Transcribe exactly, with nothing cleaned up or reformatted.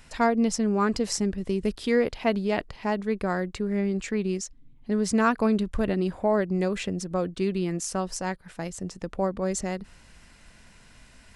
hardness and want of sympathy, the curate had yet had regard to her entreaties, and was not going to put any horrid notions about duty and self-sacrifice into the poor boy's head.